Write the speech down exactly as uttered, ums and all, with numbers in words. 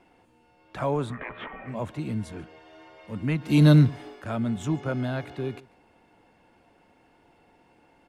Tausende zogen auf die Insel. Und mit ihnen kamen Supermärkte,